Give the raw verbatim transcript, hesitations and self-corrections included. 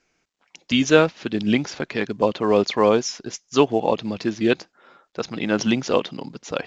Dieser für den Linksverkehr gebaute Rolls-Royce ist so hochautomatisiert, dass man ihn als linksautonom bezeichnet.